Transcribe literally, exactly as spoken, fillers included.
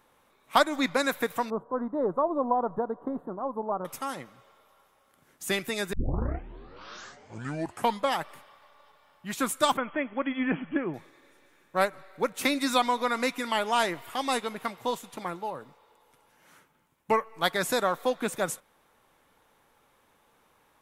How did we benefit from those thirty days? That was a lot of dedication. That was a lot of time. Same thing as when you would come back, you should stop and think, what did you just do? Right? What changes am I going to make in my life? How am I going to become closer to my Lord? But like I said, our focus got